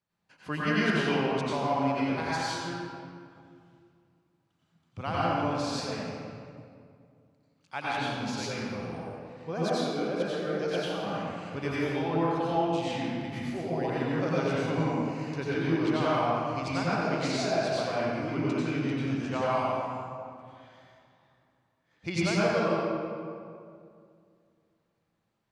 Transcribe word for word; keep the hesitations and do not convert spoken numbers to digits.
For years, the Lord was calling me to pastor, but I don't know what to say. I just want to say the Lord. Well, that's good. That's great. That's fine. But if the Lord called you before in your mother's womb to do a job, He's not going to be satisfied with you until you do the job. He's not going to